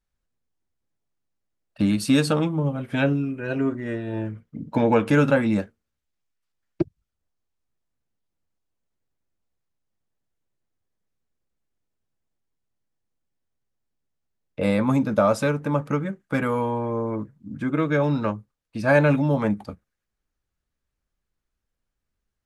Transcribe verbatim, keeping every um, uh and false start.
Sí, sí, eso mismo, al final es algo que, como cualquier otra habilidad. Eh, hemos intentado hacer temas propios, pero yo creo que aún no. Quizás en algún momento.